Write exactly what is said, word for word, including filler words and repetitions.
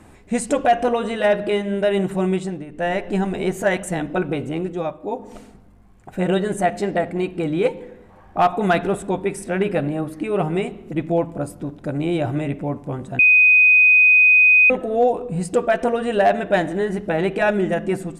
Histopathology lab के अंदर information देता है कि हम ऐसा एक सैंपल भेजेंगे जो आपको फेरोजन सेक्शन टेक्निक के लिए आपको माइक्रोस्कोपिक स्टडी करनी है उसकी, और हमें रिपोर्ट प्रस्तुत करनी है या हमें रिपोर्ट पहुंचानी है। को हिस्टोपैथोलॉजी लैब में पहुंचने से पहले क्या मिल जाती है सूचना